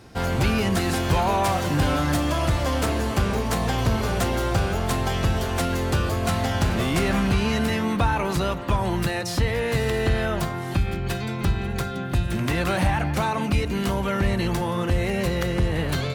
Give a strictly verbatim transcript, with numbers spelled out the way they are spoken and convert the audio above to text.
Me and this partner, yeah, me and them bottles up on that shelf. Never had a problem getting over anyone else.